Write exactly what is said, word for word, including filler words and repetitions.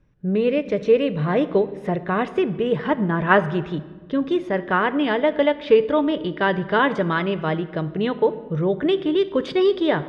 मेरे चचेरे भाई को सरकार से बेहद नाराजगी थी क्योंकि सरकार ने अलग अलग क्षेत्रों में एकाधिकार जमाने वाली कंपनियों को रोकने के लिए कुछ नहीं किया।